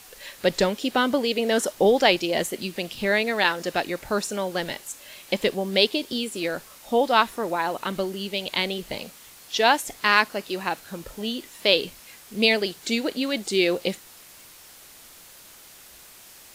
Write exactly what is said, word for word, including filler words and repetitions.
But don't keep on believing those old ideas that you've been carrying around about your personal limits. If it will make it easier, hold off for a while on believing anything. Just act like you have complete faith. Merely do what you would do if